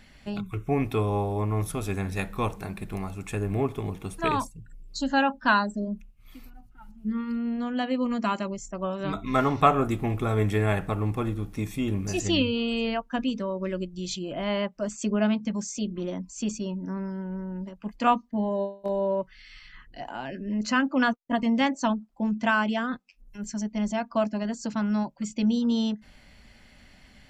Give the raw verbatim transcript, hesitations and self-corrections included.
A quel punto non so se te ne sei accorta anche tu, ma succede molto molto No, spesso. ci farò caso. Non, non l'avevo notata questa cosa. Ma, ma non parlo di Conclave in generale, parlo un po' di tutti i film. Sì, se- sì, ho capito quello che dici, è p- sicuramente possibile. Sì, sì, non- eh, purtroppo eh, c'è anche un'altra tendenza contraria, non so se te ne sei accorto, che adesso fanno queste mini